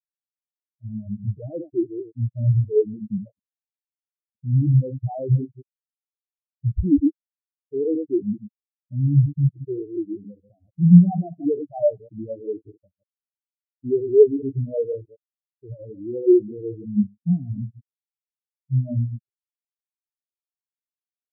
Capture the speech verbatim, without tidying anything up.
Um, God fear in terms of their movement. You need to intelligence to compete for the game, and you need to consider the game of God. You do not have to get a college to be able to do that. You really need to know that you have a really, really good time. And